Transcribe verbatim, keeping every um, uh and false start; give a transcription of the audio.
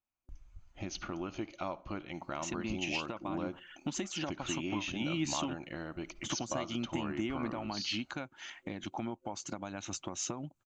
His prolific output and groundbreaking work led Não sei se tu já passou por isso, se tu consegue entender ou me dar uma dica é, de como eu posso trabalhar essa situação.